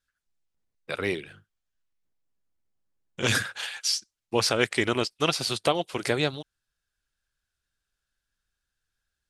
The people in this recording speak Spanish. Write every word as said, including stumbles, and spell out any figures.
Terrible. S- Vos sabés que no nos, no nos asustamos porque había